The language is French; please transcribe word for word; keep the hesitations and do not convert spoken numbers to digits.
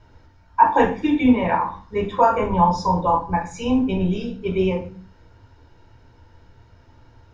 Après plus d'une heure, les trois gagnants sont donc Maxime, Émilie et Béatrice.